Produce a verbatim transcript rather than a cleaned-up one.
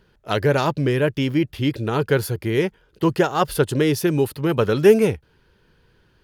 اگر آپ میرا ٹی وی ٹھیک نہ کر سکے تو کیا آپ سچ میں اسے مفت میں بدل دیں گے؟